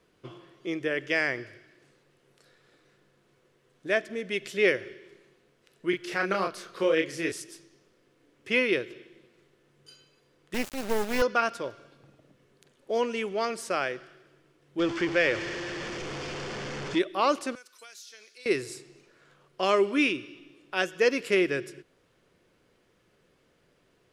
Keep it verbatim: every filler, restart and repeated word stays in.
in their gang. Let me be clear. We cannot coexist. Period. This is a real battle. Only one side will prevail. The ultimate question is, are we as dedicated